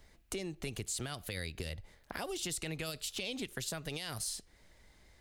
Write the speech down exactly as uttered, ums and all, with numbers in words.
Didn't think it smelled very good. I was just going to go exchange it for something else.